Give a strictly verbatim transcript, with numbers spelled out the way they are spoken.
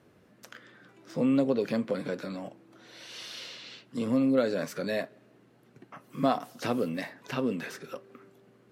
そんなことを憲法に書いたの日本ぐらいじゃないですかね。まあ多分ね多分ですけど